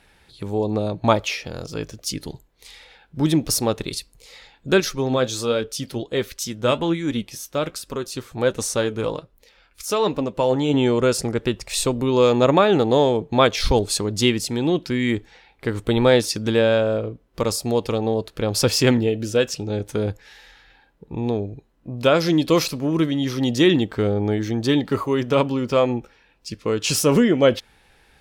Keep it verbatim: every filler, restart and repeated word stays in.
его на матч за этот титул. Будем посмотреть. Дальше был матч за титул эф ти дабл ю, Рики Старкс против Мэтта Сайдела. В целом, по наполнению рестлинга, опять-таки, все было нормально, но матч шел всего девять минут, и, как вы понимаете, для просмотра, ну, вот прям совсем не обязательно. Это, ну, даже не то, чтобы уровень еженедельника. На еженедельниках у эй дабл ю там, типа, часовые матчи.